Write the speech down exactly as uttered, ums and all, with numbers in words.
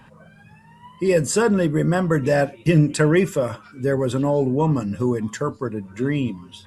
He had suddenly remembered that in Tarifa there was an old woman who interpreted dreams.